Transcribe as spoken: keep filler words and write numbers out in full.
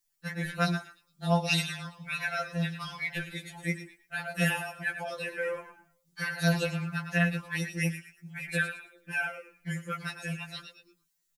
नौ भाई पहले करते हैं नौ मीटर की दूरी रखते हैं अपने पौधे पे करते हैं तो भाई मीटर मीटर करते हैं